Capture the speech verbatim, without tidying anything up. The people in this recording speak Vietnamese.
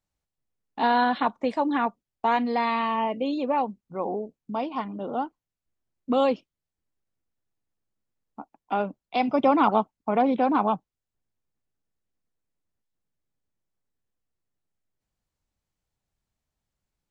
À, học thì không học, toàn là đi gì biết không, rủ mấy thằng nữa bơi. Ờ em có trốn học không, hồi đó đi trốn học không?